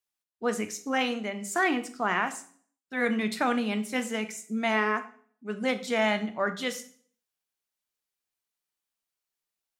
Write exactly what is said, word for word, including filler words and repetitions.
was explained in science class through Newtonian physics, math, religion, or just